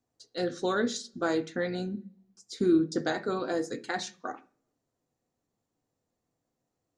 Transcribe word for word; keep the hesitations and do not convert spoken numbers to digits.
and flourished by turning to tobacco as a cash crop.